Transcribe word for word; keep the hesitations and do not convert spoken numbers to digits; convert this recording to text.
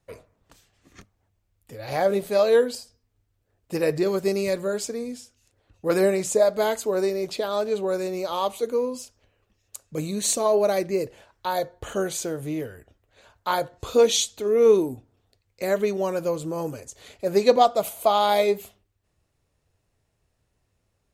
Did I have any failures? Did I deal with any adversities? Were there any setbacks? Were there any challenges? Were there any obstacles? But you saw what I did. I persevered. I pushed through every one of those moments. And think about the five